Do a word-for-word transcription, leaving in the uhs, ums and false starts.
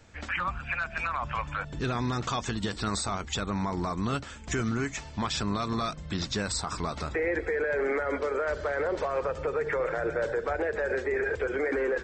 Sinəsindən atılıbdır. İrandan kafil gətirən sahibkarın mallarını gömrük maşınlarla birgə saxladı. Deyir belə, mən burada bəyənəm, Bağdadda da kör xəlfədir. Ben nə tədir deyir, sözüm elə elə